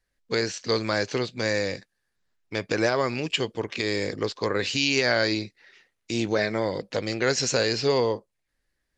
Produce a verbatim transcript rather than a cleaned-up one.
pues los maestros me, me peleaban mucho porque los corregía y, y bueno, también gracias a eso